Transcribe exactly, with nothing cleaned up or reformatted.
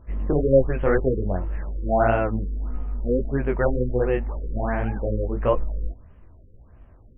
So we go through sorry for the now. Um, we went through the Gremlin village, and uh, we got